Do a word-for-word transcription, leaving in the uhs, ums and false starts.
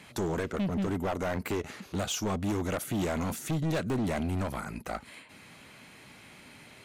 attore per quanto riguarda anche la sua biografia, no? Figlia degli anni novanta.